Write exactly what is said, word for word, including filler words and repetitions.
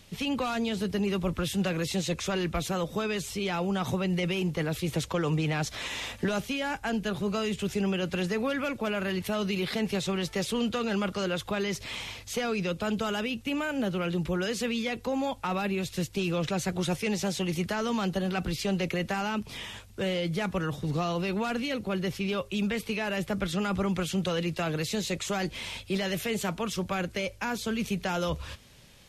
Cinco años detenido por presunta agresión sexual el pasado jueves sí, a una joven de veinte en las fiestas colombinas. Lo hacía ante el juzgado de instrucción número tres de Huelva, el cual ha realizado diligencias sobre este asunto, en el marco de las cuales se ha oído tanto a la víctima, natural de un pueblo de Sevilla, como a varios testigos. Las acusaciones han solicitado mantener la prisión decretada eh, ya por el juzgado de guardia, el cual decidió investigar a esta persona por un presunto delito de agresión sexual, y la defensa, por su parte, ha solicitado